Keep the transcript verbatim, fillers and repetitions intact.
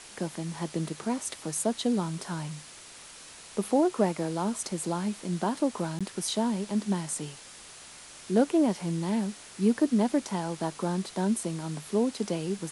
Guthrum had been depressed for such a long time. Before Gregor lost his life in battle, Grant was shy and mousy. Looking at him now, you could never tell that Grant dancing on the floor today was